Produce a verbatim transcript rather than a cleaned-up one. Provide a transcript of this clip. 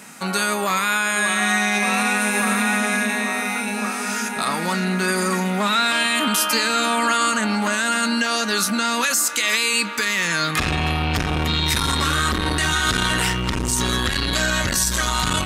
Wonder why, I wonder why I'm still running when I know there's no escaping. Come undone, surrender is strong,